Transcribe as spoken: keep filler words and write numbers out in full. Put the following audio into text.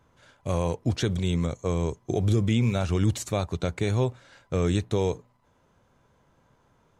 učebným obdobím nášho ľudstva ako takého. Je to